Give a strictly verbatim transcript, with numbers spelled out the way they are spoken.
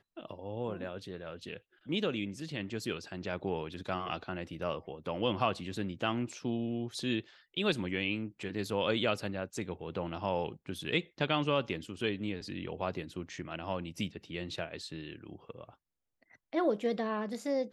哦，了解了解。Midori， 你之前就是有参加过，就是刚刚阿康来提到的活动，我很好奇，就是你当初是因为什么原因决定说，哎，要参加这个活动，然后就是，哎，他刚刚说要点数，所以你也是有花点数去嘛？然后你自己的体验下来是如何啊？哎，我觉得啊，就是